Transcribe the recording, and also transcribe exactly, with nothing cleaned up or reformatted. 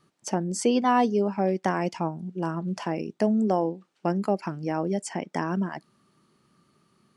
陳師奶要去大棠欖堤東路搵個朋友一齊打麻